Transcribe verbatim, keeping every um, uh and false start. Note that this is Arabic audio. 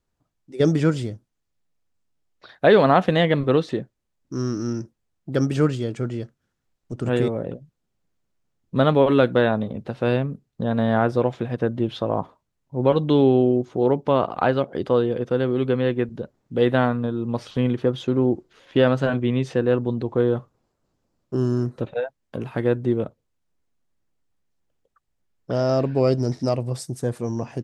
دي جنب جورجيا. ايوه انا عارف ان هي جنب روسيا. امم جنب جورجيا، جورجيا وتركيا. ايوه ايوه. ما انا بقول لك بقى، يعني انت فاهم، يعني عايز اروح في الحتت دي بصراحه. وبرضو في اوروبا عايز اروح ايطاليا. ايطاليا بيقولوا جميله جدا، بعيدا عن المصريين اللي فيها، بس بيقولوا فيها مثلا فينيسيا اللي هي البندقيه. امم انت فاهم الحاجات دي بقى. يا رب وعدنا انت نعرف بس نسافر ونروح